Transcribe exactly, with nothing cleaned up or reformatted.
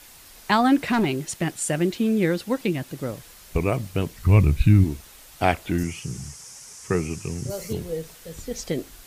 Alan Cumming spent seventeen years working at the Grove. But I've met quite a few actors and presidents. Well, he was assistant